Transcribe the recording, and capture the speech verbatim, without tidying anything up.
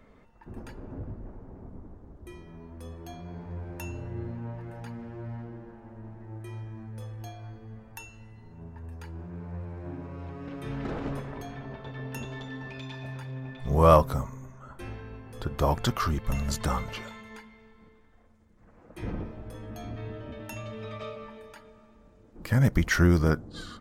Welcome to Doctor Creepin's dungeon. Can it be true that